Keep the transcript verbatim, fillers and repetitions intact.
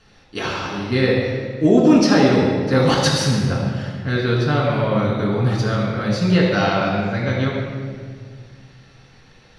야, 이게 오 분 차이로 제가 맞췄습니다. 그래서 참 어, 그 오늘 참 신기했다라는 생각이요.